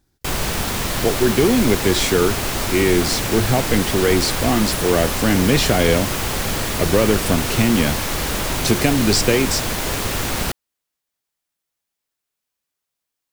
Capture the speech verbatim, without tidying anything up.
What we're doing with this shirt is we're helping to raise funds for our friend Mishael, a brother from Kenya, to come to the States